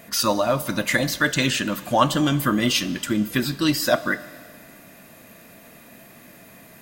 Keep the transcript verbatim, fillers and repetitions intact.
allow for the transportation of quantum information between physically separate